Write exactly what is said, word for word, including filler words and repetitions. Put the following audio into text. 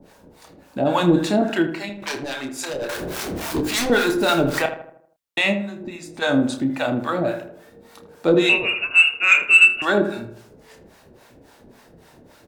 Now when the tempter came to him, he said, "If you are the Son of God, command that these stones become bread." But he written,